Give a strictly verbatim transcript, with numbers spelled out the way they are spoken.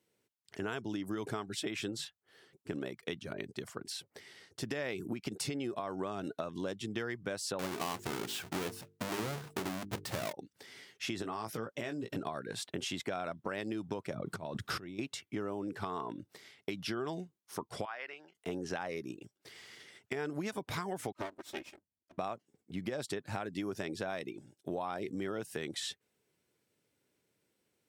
And I believe real conversations can make a giant difference. Today, we continue our run of legendary best-selling authors with Meera Patel. She's an author and an artist, and she's got a brand new book out called Create Your Own Calm, a journal for quieting anxiety. And we have a powerful conversation about, you guessed it, how to deal with anxiety, why Meera thinks